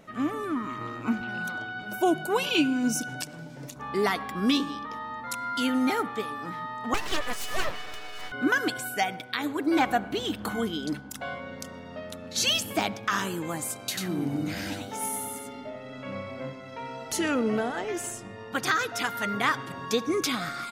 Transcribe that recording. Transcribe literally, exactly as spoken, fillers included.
Mm. For queens like me. You know, Bing, when you were small, Mummy said I would never be queen. She said I was too nice. Too nice? But I toughened up, didn't I?